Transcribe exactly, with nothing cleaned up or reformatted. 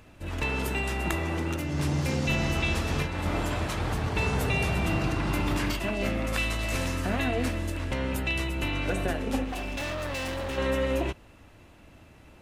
Hi. What's that?